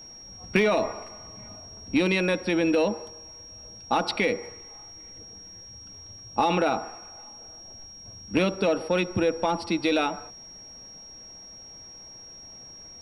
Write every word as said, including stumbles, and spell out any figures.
প্রিয় ইউনিয়ন নেতৃবৃন্দ, আজকে আমরা বৃহত্তর ফরিদপুরের পাঁচটি জেলা